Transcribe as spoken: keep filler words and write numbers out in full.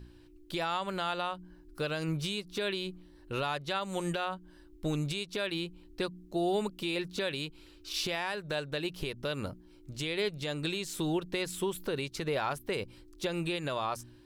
क्याम नाला, करंजी झड़ी, राजा मुंडा, पुंजी झड़ी ते कोमकेल झड़ी शैल दलदली खेतर न जेह्‌ड़े जंगली सूर ते सुस्त रिच्छ दे आस्तै चंगे नवास